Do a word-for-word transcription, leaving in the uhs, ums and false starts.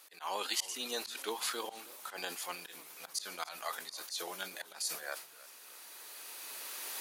Genaue Richtlinien zur Durchführung können von den nationalen Organisationen erlassen werden.